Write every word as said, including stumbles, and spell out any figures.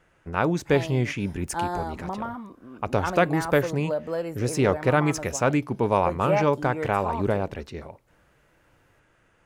najúspešnejší britský podnikateľ. A to až tak úspešný, že si jeho keramické sady kupovala manželka kráľa Juraja tretieho.